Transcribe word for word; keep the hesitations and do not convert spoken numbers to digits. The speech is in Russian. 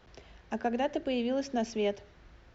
а когда ты появилась на свет